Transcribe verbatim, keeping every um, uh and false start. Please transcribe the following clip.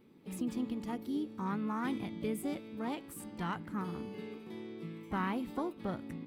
Lexington, Kentucky, online at visit lex dot com. Buy Folk Book,